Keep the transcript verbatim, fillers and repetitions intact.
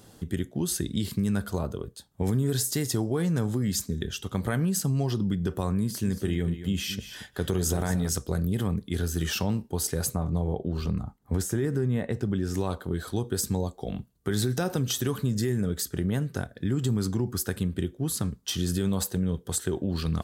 и перекусы, их не накладывать. В университете Уэйна выяснили, что компромиссом может быть дополнительный прием пищи, который заранее запланирован и разрешен после основного ужина. В исследовании это были злаковые хлопья с молоком. По результатам четырехнедельного эксперимента людям из группы с таким перекусом через девяносто минут после ужина